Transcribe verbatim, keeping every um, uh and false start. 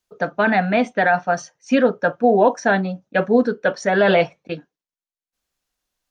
kuulutab vanem meesterahvas, sirutab puu oksani ja puudutab selle lehti.